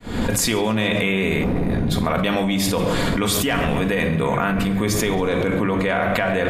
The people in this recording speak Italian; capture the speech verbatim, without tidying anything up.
e insomma l'abbiamo visto, lo stiamo vedendo anche in queste ore per quello che accade